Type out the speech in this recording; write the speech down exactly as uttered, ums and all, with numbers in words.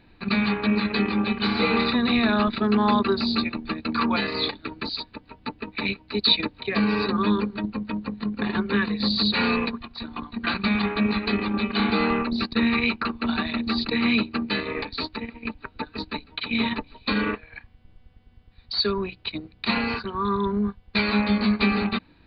Safing you out from all the stupid questions. Hey, did you get some? Man, that is so dumb. Stay quiet, stay near, stay close, they can't hear. So we can get some.